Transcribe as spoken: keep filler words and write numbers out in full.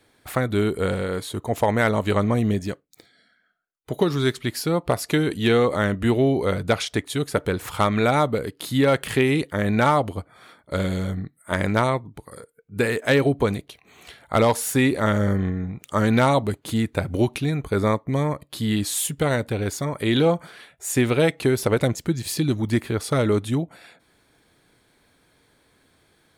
afin de euh, se conformer à l'environnement immédiat. Pourquoi je vous explique ça? Parce qu'il y a un bureau euh, d'architecture qui s'appelle Framlab qui a créé un arbre, euh, un arbre aéroponique. Alors, c'est un, un arbre qui est à Brooklyn présentement, qui est super intéressant. Et là, c'est vrai que ça va être un petit peu difficile de vous décrire ça à l'audio.